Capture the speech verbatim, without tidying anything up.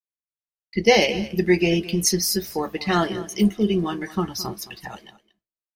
Today, the brigade consists of four battalions, including one reconnaissance battalion.